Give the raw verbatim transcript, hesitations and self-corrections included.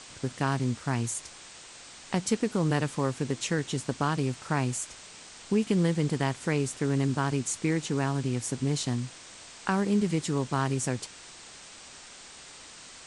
with God in Christ. A typical metaphor for the church is the body of Christ. We can live into that phrase through an embodied spirituality of submission. Our individual bodies are t-